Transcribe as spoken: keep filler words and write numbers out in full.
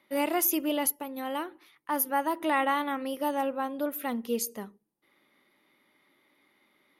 A la Guerra Civil espanyola es va declarar enemiga del bàndol franquista.